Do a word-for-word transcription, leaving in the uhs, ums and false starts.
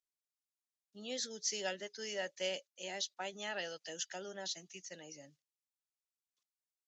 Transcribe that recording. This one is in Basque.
Inoiz gutxi galdetu didate ea espainiar edota euskalduna sentitzen naizen.